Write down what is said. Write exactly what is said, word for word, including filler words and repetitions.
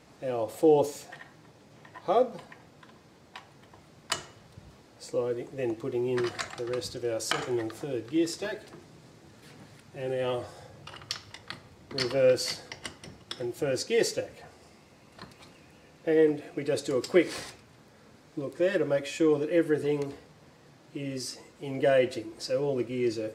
our fourth hub, sliding, then putting in the rest of our second and third gear stack, and our reverse and first gear stack. And we just do a quick look there to make sure that everything is engaging. So all the gears are